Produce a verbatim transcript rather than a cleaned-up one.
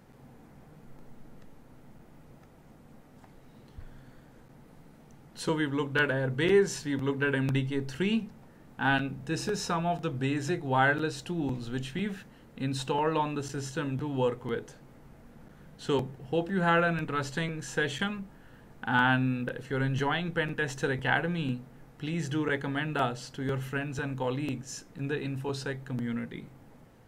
So we've looked at Airbase, we've looked at M D K three, and this is some of the basic wireless tools which we've installed on the system to work with. So hope you had an interesting session, and if you're enjoying Pentester Academy, please do recommend us to your friends and colleagues in the InfoSec community.